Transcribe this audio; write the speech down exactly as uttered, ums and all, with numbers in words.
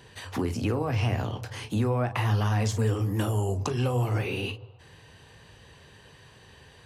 With your help, your allies will know glory.